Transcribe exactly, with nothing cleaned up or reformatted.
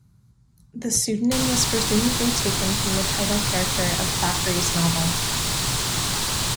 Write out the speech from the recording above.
The pseudonym was presumably taken from the title character of Thackeray's novel.